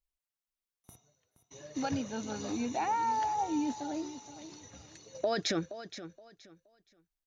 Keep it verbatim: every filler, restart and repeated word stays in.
Bonitos los de ¡ay! Yo estaba ahí. Ocho. Ocho. Ocho. Ocho.